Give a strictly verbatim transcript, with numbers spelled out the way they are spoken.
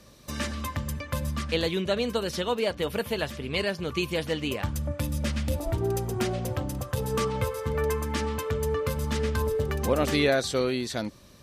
El Ayuntamiento de Segovia te ofrece las primeras noticias del día. Buenos días, soy Santiago.